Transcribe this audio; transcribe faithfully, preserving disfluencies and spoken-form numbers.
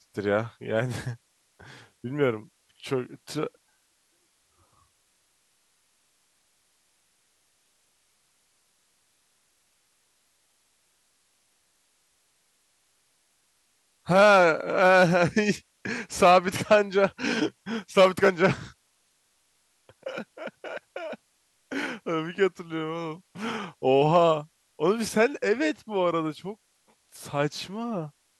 ya. Yani bilmiyorum. Çok tra- ha, Sabit Kanca. Sabit Kanca. Tabii ki hatırlıyorum oğlum. Oha. Oğlum sen evet bu arada çok saçma.